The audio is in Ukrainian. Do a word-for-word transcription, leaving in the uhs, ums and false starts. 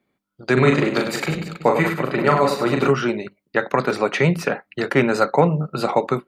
Димитрій Донський повів проти нього свої дружини, як проти злочинця, який незаконно захопив